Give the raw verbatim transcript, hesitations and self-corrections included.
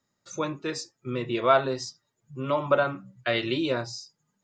fuentes medievales nombran a Elías